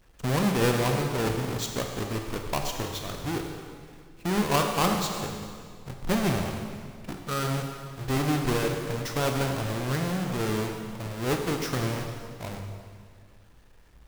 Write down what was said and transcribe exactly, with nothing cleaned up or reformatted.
One day long ago he constructed a preposterous idea. Here are honest men, depending on him to earn daily bread and traveling on a rainy day on a local train on